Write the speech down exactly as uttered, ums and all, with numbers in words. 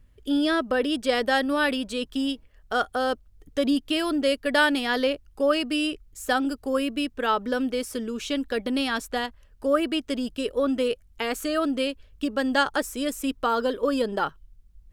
इ'यां बड़ी जैदा नुआढ़ी जेह्की अ अ तरीके होंदे कढाने आह्‌ले कोई बी संग कोई बी प्राब्लम दे सलूशन कड्ढने आस्तै कोई बी तरीके होंदे ऐसे होंदे कि बंदा हस्सी हस्सी पागल होई जंदा